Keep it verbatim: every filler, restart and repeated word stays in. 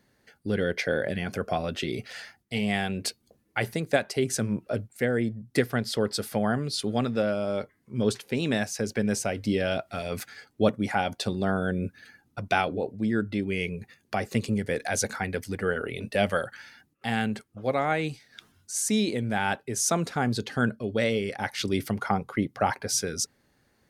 literature and anthropology. And I think that takes a, a very different sorts of forms. One of the most famous has been this idea of what we have to learn about what we're doing by thinking of it as a kind of literary endeavor. And what I see in that is sometimes a turn away actually from concrete practices.